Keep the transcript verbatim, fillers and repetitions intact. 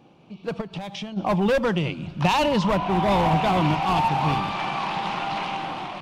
The protection of liberty. That is what the role of government ought to be.